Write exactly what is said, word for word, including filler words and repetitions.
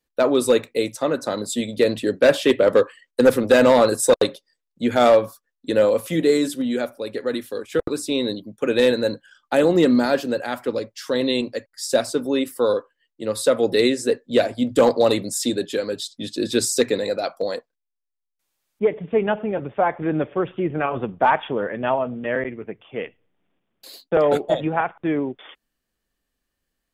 that was like a ton of time. And so you can get into your best shape ever. And then from then on, it's like you have, you know, a few days where you have to like get ready for a shirtless scene and you can put it in. And then I only imagine that after like training excessively for, you know, several days that, yeah, you don't want to even see the gym. It's, it's just sickening at that point. Yeah, to say nothing of the fact that in the first season I was a bachelor and now I'm married with a kid. So you have to,